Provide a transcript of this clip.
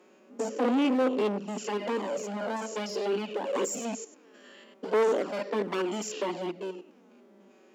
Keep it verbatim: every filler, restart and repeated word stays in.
The tornado in Santa Zero says only to assist, though affected by this tragedy.